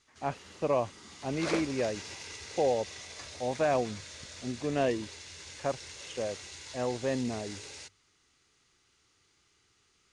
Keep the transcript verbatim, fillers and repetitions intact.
athro anifeiliaid pob o fewn yn gwneud cartref elfennau.